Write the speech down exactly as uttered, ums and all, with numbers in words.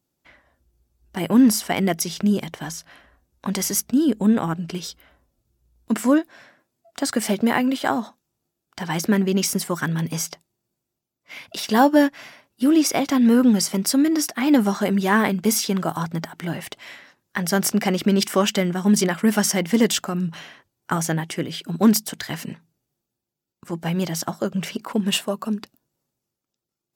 Bei uns verändert sich nie etwas, und es ist nie unordentlich. Obwohl, das gefällt mir eigentlich auch. Da weiß man wenigstens, woran man ist. Ich glaube, Julis Eltern mögen es, wenn zumindest eine Woche im Jahr ein bisschen geordnet abläuft. Ansonsten kann ich mir nicht vorstellen, warum sie nach Riverside Village kommen, außer natürlich, um uns zu treffen. Wobei mir das auch irgendwie komisch vorkommt.